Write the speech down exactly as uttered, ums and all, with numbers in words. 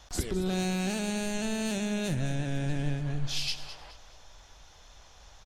Splash.